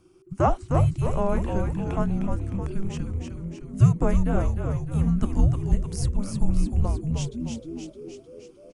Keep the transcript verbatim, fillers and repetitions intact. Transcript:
Thus may the art hope upon my conclusion, though by now even the old lips were wholly blanched.